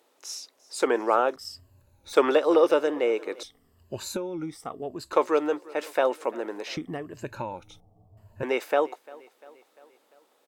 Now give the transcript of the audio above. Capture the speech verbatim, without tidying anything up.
some in rags, some little other than naked, or so loose that what was covering them had fell from them in the shooting out of the cart, and they fell